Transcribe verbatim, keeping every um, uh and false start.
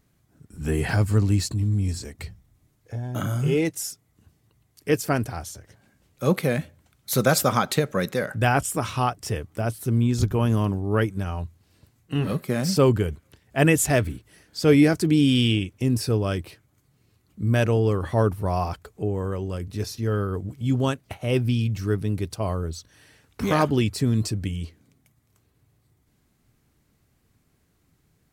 They have released new music. And uh, it's it's fantastic. Okay. So that's the hot tip right there. That's the hot tip. That's the music going on right now. Mm, okay. So good. And it's heavy. So you have to be into like metal or hard rock or like just your, you want heavy driven guitars, probably yeah. tuned to B.